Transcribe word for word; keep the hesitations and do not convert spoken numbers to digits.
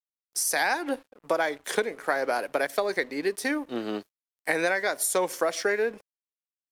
sad, but I couldn't cry about it. But I felt like I needed to. Mm-hmm. And then I got so frustrated